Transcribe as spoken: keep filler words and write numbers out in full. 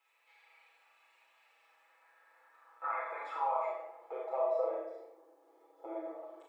Alright, thanks for watching. Big Tom Science, signing off.